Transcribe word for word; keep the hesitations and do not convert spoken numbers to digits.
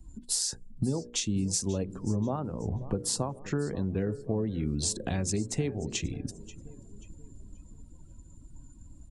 milk cheese like Romano, but softer and therefore used as a table cheese.